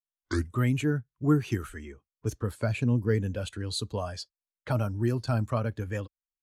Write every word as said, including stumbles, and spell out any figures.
At Grainger, we're here for you with professional-grade industrial supplies. Count on real-time product availability.